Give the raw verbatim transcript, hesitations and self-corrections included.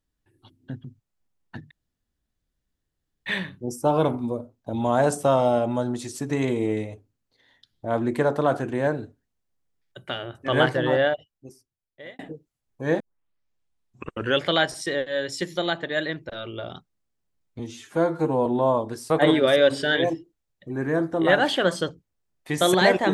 مستغرب بقى. طب ما يا اسطى، امال مش السيتي قبل كده طلعت الريال؟ ط- الريال طلعت طلعت. الريال. بس. ايه؟ ايه؟ الريال طلعت الس- السيتي طلعت الريال امتى ولا؟ مش فاكر والله، بس فاكر ايوه بس ايوه، ان السنه اللي الريال، ف... ان الريال يا طلع باشا بس في السنه طلعتها